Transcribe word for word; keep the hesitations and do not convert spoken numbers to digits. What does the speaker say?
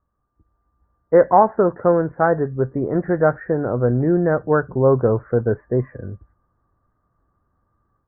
It also coincided with the introduction of a new network logo for the station.